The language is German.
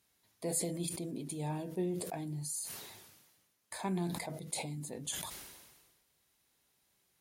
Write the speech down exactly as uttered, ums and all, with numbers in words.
dass er nicht dem Idealbild eines Kannat-Kapitäns entsprach.